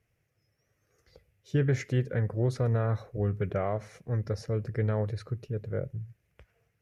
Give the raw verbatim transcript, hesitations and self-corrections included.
Hier besteht ein großer Nachholbedarf, und das sollte genau diskutiert werden.